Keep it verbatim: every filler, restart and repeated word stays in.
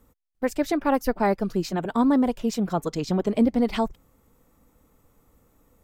Prescription products require completion of an online medication consultation with an independent health